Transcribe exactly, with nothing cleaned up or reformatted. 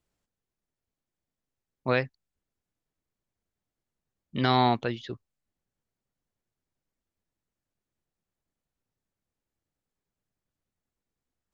Ouais. Non, pas du tout.